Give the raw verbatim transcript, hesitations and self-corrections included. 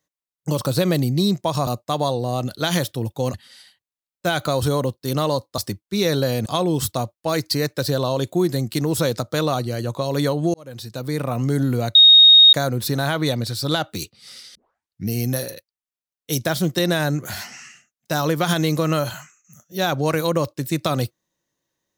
koska se meni niin pahaa tavallaan lähestulkoon. Tämä kausi jouduttiin aloittavasti pieleen alusta, paitsi että siellä oli kuitenkin useita pelaajia, joka oli jo vuoden sitä Virran myllyä käynyt siinä häviämisessä läpi. Niin ei tässä nyt enää, tämä oli vähän niin kuin jäävuori odotti Titanic